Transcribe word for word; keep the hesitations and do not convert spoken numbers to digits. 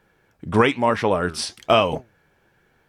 Great martial arts. Oh,